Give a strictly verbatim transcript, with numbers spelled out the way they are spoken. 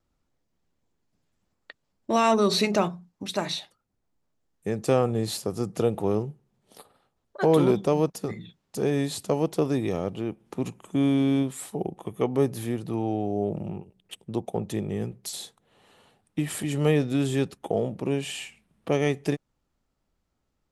Olá, Lúcia, então, como estás? Então, nisso está tudo tranquilo. Está Olha, tudo. estava-te é isso, estava-te a ligar porque fogo, acabei de vir do, do continente e fiz meia dúzia de compras. Paguei trinta